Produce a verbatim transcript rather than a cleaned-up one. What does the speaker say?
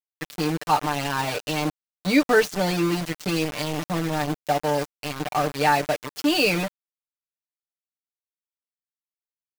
team caught my eye. And you personally, you lead your team in home runs, doubles, and R B I, but your team